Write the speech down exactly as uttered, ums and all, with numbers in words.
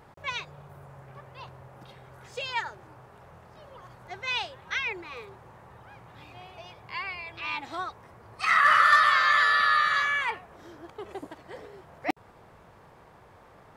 Fence. Shield. Evade. Iron Man. Evade Iron Man. And Hulk.